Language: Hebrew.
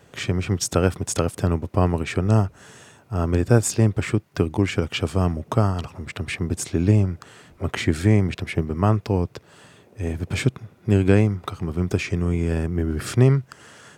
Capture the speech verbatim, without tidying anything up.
כשמי שמצטרף, מצטרף לנו בפעם הראשונה, המדיטציה אצלי הם פשוט תרגול של הקשבה עמוקה, אנחנו משתמשים בצלילים, מקשיבים, משתמשים במנטרות, ופשוט נרגעים, ככה מביאים את השינוי מבפנים,